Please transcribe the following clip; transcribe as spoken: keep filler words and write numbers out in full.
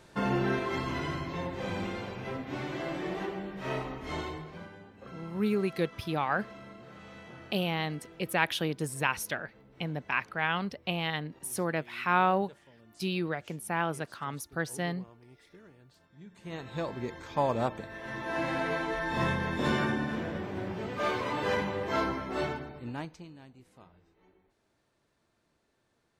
Really good P R, and it's actually a disaster in the background. And sort of how do you reconcile as a comms person? You can't help but get caught up in it. In nineteen ninety-five,